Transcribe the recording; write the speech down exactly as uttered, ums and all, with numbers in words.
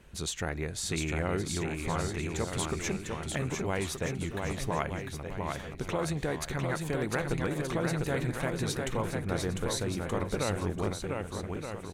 Australia C E O, you'll find the job description and the ways that you can apply. The closing date's coming up fairly rapidly. The closing date, in fact, is the twelfth of November, so you've got a bit over a week.